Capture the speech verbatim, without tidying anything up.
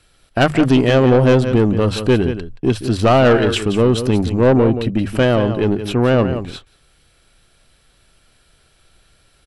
After the animal has been thus fitted, its desire is for those things normally to be found in its surroundings.